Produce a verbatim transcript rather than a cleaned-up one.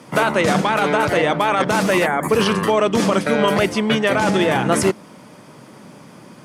Датая, бородатая, бородатая, брыжет в бороду парфюмом этим меня радуя.